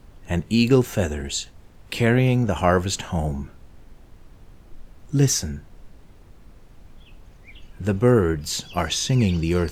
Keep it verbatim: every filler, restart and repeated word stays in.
and eagle feathers carrying the harvest home. Listen. The birds are singing the earth